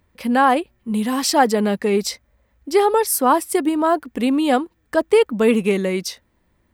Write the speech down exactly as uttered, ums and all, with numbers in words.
देखनाइ निराशाजनक अछि जे हमर स्वास्थ्य बीमाक प्रीमियम कतेक बढ़ि गेल अछि।